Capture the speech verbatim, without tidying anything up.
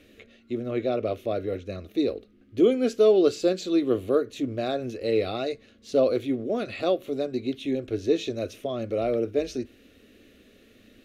even though he got about five yards down the field. Doing this, though, will essentially revert to Madden's A I. So if you want help for them to get you in position, that's fine, but I would eventually